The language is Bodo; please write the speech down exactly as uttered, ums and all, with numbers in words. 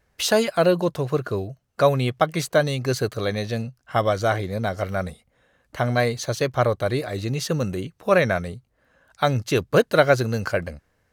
फिसाइ आरो गथ'फोरखौ गावनि पाकिस्तानी गोसो थोलायनायजों हाबा जाहैनो नागारनानै थांनाय सासे भारतारि आइजोनि सोमोन्दै फरायनानै आं जोबोद रागा जोंनो ओंखारदों।